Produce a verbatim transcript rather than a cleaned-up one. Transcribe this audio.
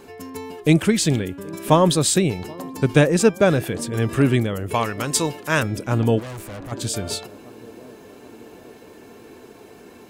Increasingly, farms are seeing that there is a benefit in improving their environmental and animal welfare practices.